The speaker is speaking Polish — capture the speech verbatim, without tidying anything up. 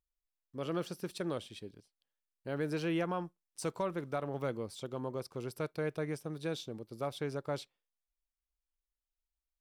Możemy wszyscy w ciemności siedzieć. Ja więc jeżeli ja mam cokolwiek darmowego, z czego mogę skorzystać, to ja tak jestem wdzięczny, bo to zawsze jest jakaś